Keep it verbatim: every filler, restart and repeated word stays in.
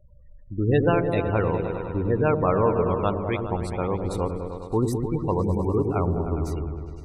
দুহেজাৰ এঘাৰ দুহেজাৰ বাৰ গণতান্ত্ৰিক সংস্কাৰৰ পিছত পৰিস্থিতি সলনি হ'বলৈ আৰম্ভ কৰিছিল।